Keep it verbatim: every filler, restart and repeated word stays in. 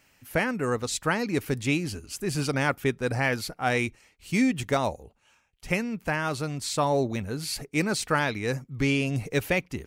founder of Australia for Jesus. This is an outfit that has a huge goal, ten thousand soul winners in Australia being effective.